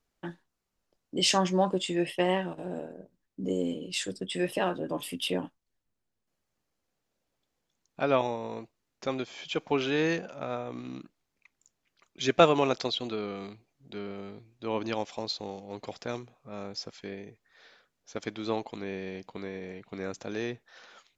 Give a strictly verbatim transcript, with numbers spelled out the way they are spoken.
des changements que tu veux faire, euh, des choses que tu veux faire de- dans le futur? Alors, en termes de futurs projets, euh, j'ai pas vraiment l'intention de, de, de revenir en France en, en court terme. Euh, ça fait, ça fait douze ans qu'on est, qu'on est, qu'on est installé.